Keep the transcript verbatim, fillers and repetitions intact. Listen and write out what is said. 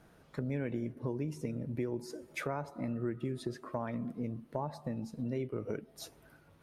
Community policing builds trust and reduces crime in Boston's neighborhoods.